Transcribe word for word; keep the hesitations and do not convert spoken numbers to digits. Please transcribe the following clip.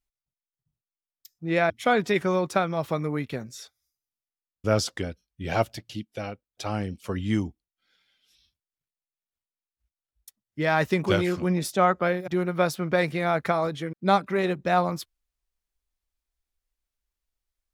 Yeah, I try to take a little time off on the weekends. That's good. You have to keep that time for you. Yeah, I think when Definitely. you when you start by doing investment banking out of college, you're not great at balance.